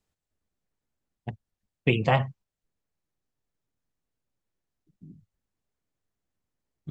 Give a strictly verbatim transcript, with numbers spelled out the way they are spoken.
Phiền ta.